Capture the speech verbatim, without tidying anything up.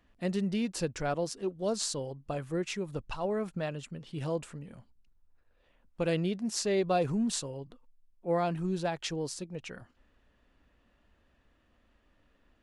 And indeed, said Traddles, it was sold by virtue of the power of management he held from you. But I needn't say by whom sold, or on whose actual signature.